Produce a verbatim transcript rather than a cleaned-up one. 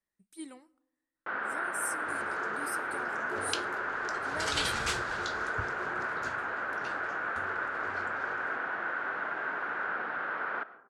Pilon, vingt-six mille deux cent quarante-douze, Lavilledieu.